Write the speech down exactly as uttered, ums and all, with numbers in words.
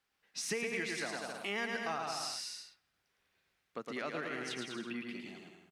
Save yourself and us. But the other answered, rebuking him,